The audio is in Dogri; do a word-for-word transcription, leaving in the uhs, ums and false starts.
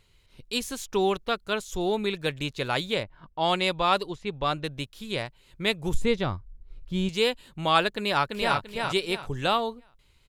इस स्टोर तक्कर सौ मील गड्डी चलाइयै औने बाद उस्सी बंद दिक्खियै में गुस्से च आं की जे मालक ने आखेआ जे एह् खु'ल्ला होग।